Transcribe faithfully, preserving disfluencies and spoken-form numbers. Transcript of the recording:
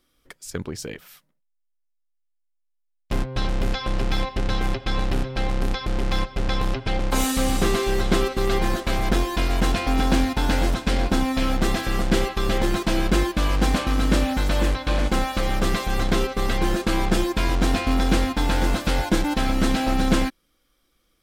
Simply Safe.